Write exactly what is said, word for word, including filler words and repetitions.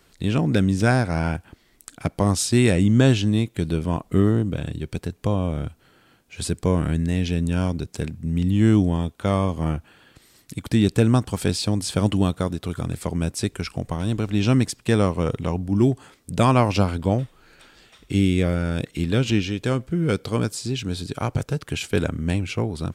Les gens ont de la misère à, à penser, à imaginer que devant eux, ben, il n'y a peut-être pas, euh, je ne sais pas, un ingénieur de tel milieu ou encore un... Écoutez, il y a tellement de professions différentes ou encore des trucs en informatique que je ne comprends rien. Bref, les gens m'expliquaient leur, leur boulot dans leur jargon. Et, euh, et là, j'ai, j'ai été un peu traumatisé. Je me suis dit, ah, peut-être que je fais la même chose. Hein.